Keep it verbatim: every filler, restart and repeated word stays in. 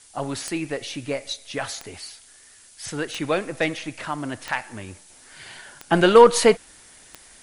I will see that she gets justice so that she won't eventually come and attack me. And the Lord said,